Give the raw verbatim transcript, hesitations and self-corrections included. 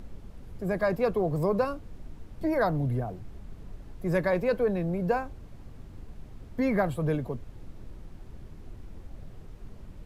Τη δεκαετία του ογδόντα πήραν Μουντιάλ. Τη δεκαετία του ενενήντα πήγαν στον τελικό